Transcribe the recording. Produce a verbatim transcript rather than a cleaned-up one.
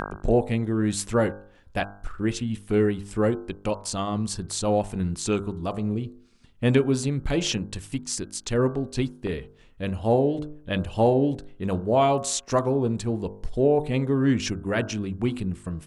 The poor kangaroo's throat, that pretty furry throat that Dot's arms had so often encircled lovingly, and it was impatient to fix its terrible teeth there, and hold and hold in a wild struggle until the poor kangaroo should gradually weaken from